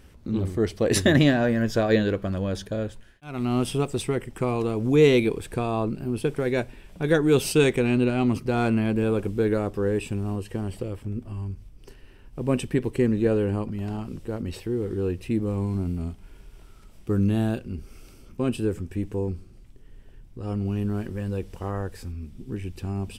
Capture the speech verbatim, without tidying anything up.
in mm-hmm. the first place. Anyhow, you know, that's how I ended up on the West Coast. I don't know. This was off this record called uh, Wig. It was called. And it was after I got I got real sick and I ended. I almost died, and I had to have like a big operation and all this kind of stuff. And um, a bunch of people came together and helped me out and got me through it. Really, T-Bone and uh, Burnett and a bunch of different people. Loudon Wainwright, Van Dyke Parks, and Richard Thompson.